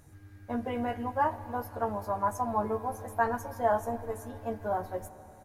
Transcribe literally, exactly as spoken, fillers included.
En primer lugar, los cromosomas homólogos están asociados entre sí en toda su extensión.